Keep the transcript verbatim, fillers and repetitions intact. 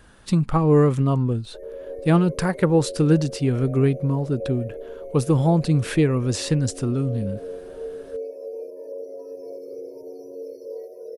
The power of numbers, the unattackable stolidity of a great multitude, was the haunting fear of a sinister loneliness.